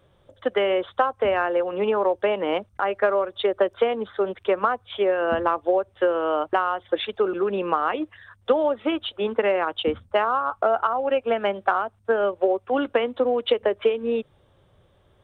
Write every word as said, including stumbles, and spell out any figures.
de state ale Uniunii Europene, ai căror cetățeni sunt chemați la vot la sfârșitul lunii mai, douăzeci dintre acestea au reglementat votul pentru cetățenii